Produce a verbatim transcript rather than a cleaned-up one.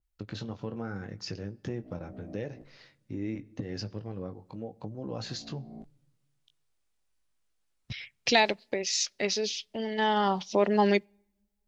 Creo que es una forma excelente para aprender y de esa forma lo hago. ¿Cómo, cómo lo haces tú? Claro, pues eso es una forma muy